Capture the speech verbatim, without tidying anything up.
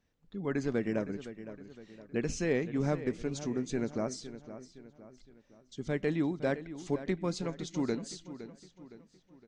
Okay, what is a weighted average? Let us say you have different students in a class. So if I tell you that forty percent of the students